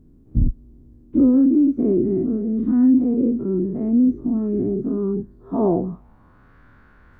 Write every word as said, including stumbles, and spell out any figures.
Moody's statement was in turn taken from Bankers Corner and on Hull.